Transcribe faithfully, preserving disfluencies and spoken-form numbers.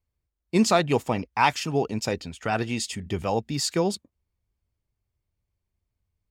Inside, you'll find actionable insights and strategies to develop these skills.